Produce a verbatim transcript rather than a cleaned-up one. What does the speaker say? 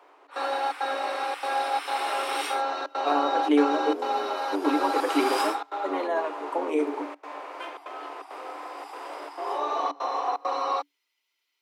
À, vật liệu là được, không có liên quan tới vật liệu được hết. Cái này là công nghệ của